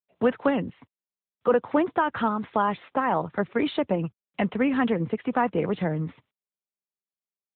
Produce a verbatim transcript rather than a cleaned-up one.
with Quince. Go to quince.com slash style for free shipping and three hundred sixty-five day returns.